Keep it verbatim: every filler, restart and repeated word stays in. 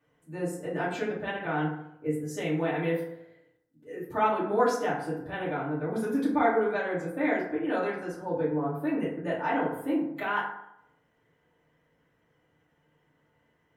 This, and I'm sure the Pentagon is the same way. I mean, if, it's probably more steps at the Pentagon than there was at the Department of Veterans Affairs, but you know, there's this whole big long thing that, that I don't think got